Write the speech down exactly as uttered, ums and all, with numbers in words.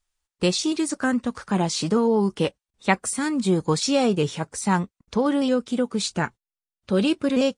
デシルズ監督から指導を受け、ひゃくさんじゅうごしあいでひゃくさんとうるいを記録した。トリプル A